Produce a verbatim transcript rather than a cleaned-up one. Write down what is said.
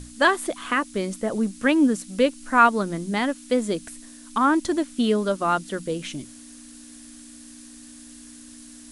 Thus it happens that we bring this big problem in metaphysics onto the field of observation.